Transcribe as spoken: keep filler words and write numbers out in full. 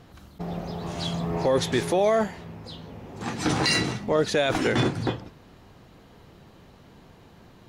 Works before, works after.